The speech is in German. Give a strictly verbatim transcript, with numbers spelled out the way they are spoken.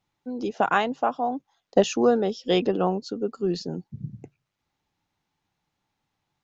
die Vereinfachung der Schulmilchregelung zu begrüßen.